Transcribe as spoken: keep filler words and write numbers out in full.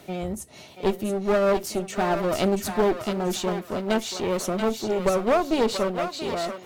if you were to travel, and it's great promotion for next year. So hopefully there will be a show next year.